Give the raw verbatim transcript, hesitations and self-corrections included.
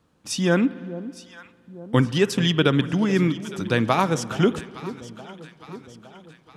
und dir zuliebe, damit du eben dein wahres Glück